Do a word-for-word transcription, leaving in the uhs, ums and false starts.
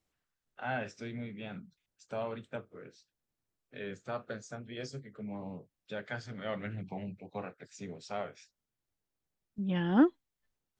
Ah, estoy muy bien. Estaba ahorita, pues, eh, estaba pensando y eso que como ya casi me voy a volver, me pongo un poco reflexivo, ¿sabes? Ya.